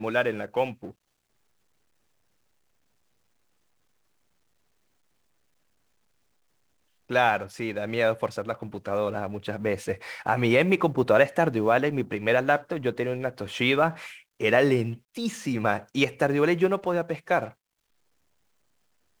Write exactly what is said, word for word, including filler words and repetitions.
emular en la compu. Claro, sí, da miedo forzar las computadoras muchas veces. A mí en mi computadora Stardew Valley, en mi primera laptop, yo tenía una Toshiba, era lentísima y Stardew Valley yo no podía pescar.